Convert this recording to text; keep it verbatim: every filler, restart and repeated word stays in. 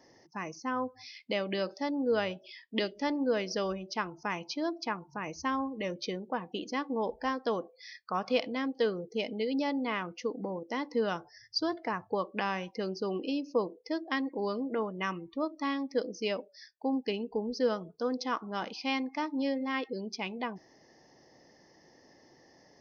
phải sau, đều được thân người. Được thân người rồi, chẳng phải trước, chẳng phải sau, đều chứng quả vị giác ngộ cao tột. Có thiện nam tử, thiện nữ nhân nào trụ Bồ Tát thừa, suốt cả cuộc đời thường dùng y phục, thức ăn uống, đồ nằm, thuốc thang, thượng diệu, cung kính cúng dường, tôn trọng ngợi khen các Như Lai ứng chánh đẳng